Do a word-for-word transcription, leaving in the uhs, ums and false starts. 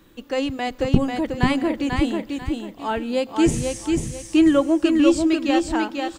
कई महत्वपूर्ण घटनाएं घटी थी, थी और ये किस ये किस किन लोगों के बीच में किया था